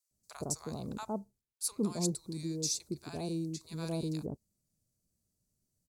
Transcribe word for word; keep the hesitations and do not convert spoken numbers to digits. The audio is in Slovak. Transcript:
spracovaním a sú mnohé štúdie, či chybky variť, či nevariť.